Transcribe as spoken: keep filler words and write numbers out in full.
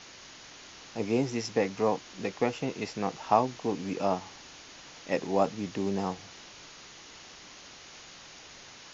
Against this backdrop, the question is not how good we are at what we do now.